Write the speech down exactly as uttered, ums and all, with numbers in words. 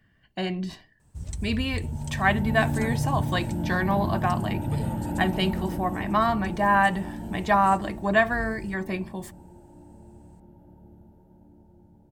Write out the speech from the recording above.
And maybe try to do that for yourself. Like, journal about, like, I'm thankful for my mom, my dad, my job, like, whatever you're thankful for.